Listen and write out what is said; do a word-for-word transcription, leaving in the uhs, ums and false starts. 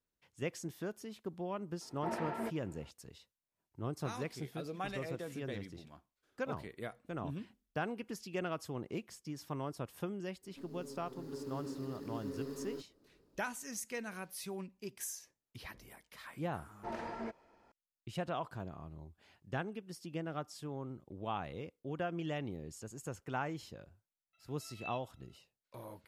sechsundvierzig geboren bis neunzehnhundertvierundsechzig. neunzehnhundertsechsundvierzig ah, okay. Also meine bis neunzehnhundertvierundsechzig. Eltern sind Babyboomer. Genau, okay, ja. genau. Mhm. Dann gibt es die Generation X, die ist von neunzehnhundertfünfundsechzig Geburtsdatum bis neunzehnhundertneunundsiebzig. Das ist Generation X. Ich hatte ja keine ja. Ahnung. Ich hatte auch keine Ahnung. Dann gibt es die Generation Y oder Millennials. Das ist das Gleiche. Das wusste ich auch nicht. Okay.